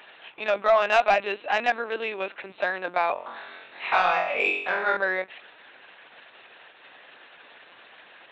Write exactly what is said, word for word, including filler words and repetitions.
you know, growing up, I just, I never really was concerned about how I ate. I remember